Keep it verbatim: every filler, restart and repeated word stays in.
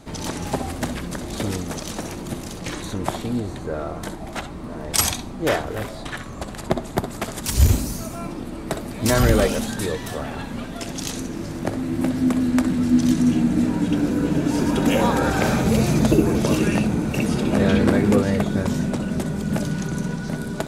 Some, some cheese, uh, nice. Yeah, that's memory like a steel trap. Yeah, regulation.